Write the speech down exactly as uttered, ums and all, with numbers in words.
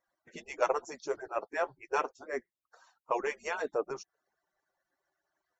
Eraikinik garrantzitsuenen artean Bidartzain jauregia eta deus.